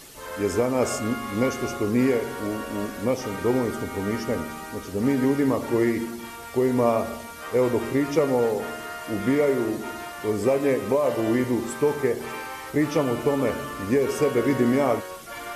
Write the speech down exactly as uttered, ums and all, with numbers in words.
je za nas nešto što nije u, u našem domovinskom promišljanju. Znači da mi ljudima koji, kojima, evo dok pričamo, ubijaju zadnje blago u vidu stoke, pričamo o tome gdje sebe vidim ja.